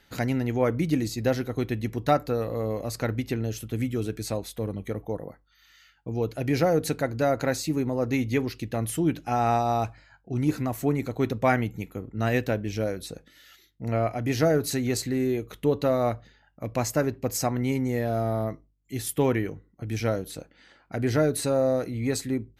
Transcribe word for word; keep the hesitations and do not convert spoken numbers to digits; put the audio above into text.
Они на него обиделись, и даже какой-то депутат э, оскорбительное что-то видео записал в сторону Киркорова. Вот. Обижаются, когда красивые молодые девушки танцуют, а у них на фоне какой-то памятник. На это обижаются. Э, обижаются, если кто-то поставит под сомнение историю. Обижаются. Обижаются, если